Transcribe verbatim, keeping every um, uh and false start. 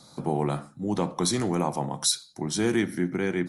poole, muudab ka sinu elavamaks, pulseerib, vibreerib